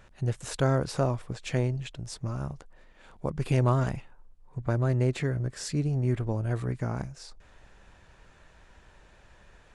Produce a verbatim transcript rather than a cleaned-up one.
And if the star itself was changed and smiled, what became I, who by my nature am exceeding mutable in every guise?